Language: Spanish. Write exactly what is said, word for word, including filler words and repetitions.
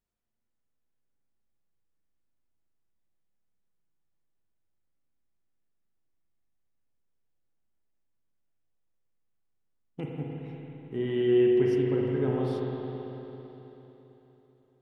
Eh, pues sí, por ejemplo, digamos,